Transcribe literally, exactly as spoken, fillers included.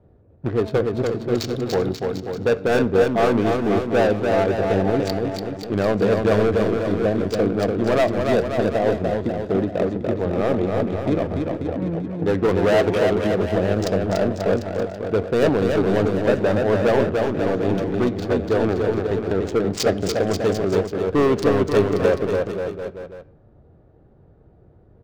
Okay, so this is this is important. That then the army is fed by the families. You know, they have donors that feed them, and so you know, you went out and you had ten thousand people, thirty thousand people in an army, how do you feed them? They're going to ravage other people's land sometimes, but the families are the ones that fed them, or donors. You know, the Greeks had donors that would take care of certain sections. Someone would take for the food, someone would take for the